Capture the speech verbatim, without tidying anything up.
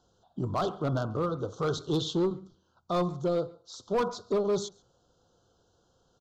You might remember the first issue of the Sports Illustrated